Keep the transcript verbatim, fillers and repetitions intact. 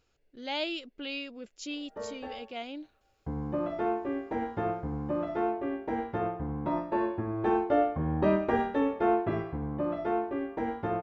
Lay blue with G two again.